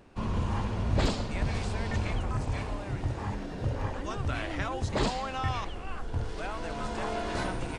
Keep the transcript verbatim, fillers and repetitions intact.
The enemy surge came from this general area. What the hell's going on? Well, there was definitely something